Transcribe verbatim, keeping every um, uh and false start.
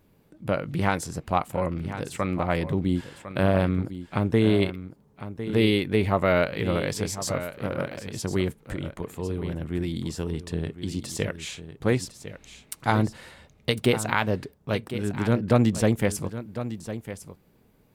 but Behance is a platform Behance that's run by Adobe, um, and they um, and they, they they have a you know it's a, it's, a, a, it's a way of putting your portfolio in a really easily to easy to search place, and it gets added like the Dundee Design Festival. Dundee Design Festival.